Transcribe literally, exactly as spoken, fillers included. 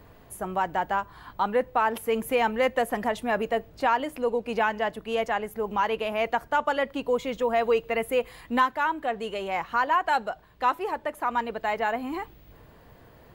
संवाददाता अमृतपाल सिंह से। अमृत, संघर्ष में अभी तक चालीस लोगों की जान जा चुकी है, चालीस लोग मारे गए हैं। तख्ता पलट की कोशिश जो है वो एक तरह से नाकाम कर दी गई है। हालात अब काफी हद तक सामान्य बताए जा रहे हैं।